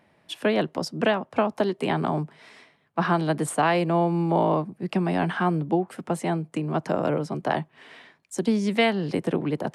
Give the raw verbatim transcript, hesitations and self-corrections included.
för att hjälpa oss att prata lite grann om vad handlar design om och hur kan man göra en handbok för patientinnovatörer och sånt där. Så det är väldigt roligt att